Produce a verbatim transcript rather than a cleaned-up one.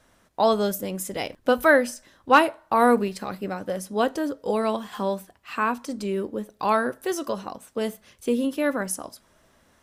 all of those things today. But first, why are we talking about this? What does oral health have to do with our physical health, with taking care of ourselves?